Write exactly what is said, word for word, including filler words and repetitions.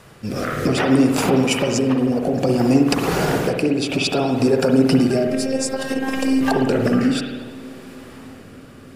Nós também fomos fazendo um acompanhamento daqueles que estão diretamente ligados a essa rede de contrabandistas.